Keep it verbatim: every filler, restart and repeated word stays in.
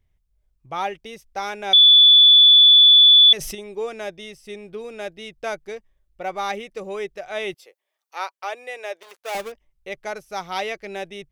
बाल्टिस्तानक शिङ्गो नदी सिन्धु नदी तक प्रवाहित होइत अछि आ अन्य नदीसभ एकर सहायक नदी थिक।